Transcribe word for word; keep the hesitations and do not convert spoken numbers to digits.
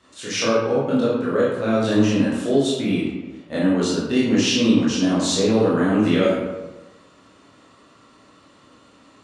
So Sharp opened up Direct Cloud's engine at full speed, and it was the big machine which now sailed around the Earth.